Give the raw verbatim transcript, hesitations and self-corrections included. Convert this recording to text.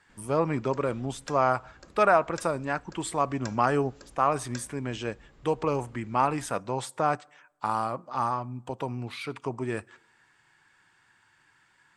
veľmi dobré mužstvá, ktoré ale predsa nejakú tú slabinu majú. Stále si myslíme, že do play-off by mali sa dostať a, a potom už všetko bude